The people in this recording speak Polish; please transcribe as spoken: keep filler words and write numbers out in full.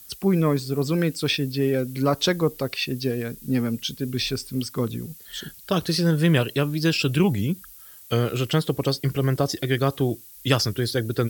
spójność, zrozumieć, co się dzieje, dlaczego tak się dzieje. Nie wiem, czy ty byś się z tym zgodził. Tak, to jest jeden wymiar. Ja widzę jeszcze drugi, że często podczas implementacji agregatu, jasne, to jest jakby ten